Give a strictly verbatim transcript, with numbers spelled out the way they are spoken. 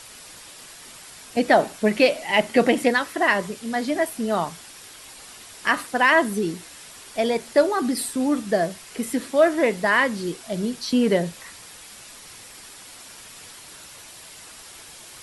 Então, porque é porque eu pensei na frase. Imagina assim, ó, a frase ela é tão absurda que se for verdade é mentira.